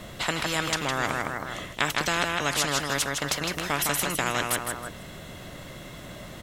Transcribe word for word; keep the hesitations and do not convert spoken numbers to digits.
ten p.m. tomorrow. After that, election workers will continue processing ballots.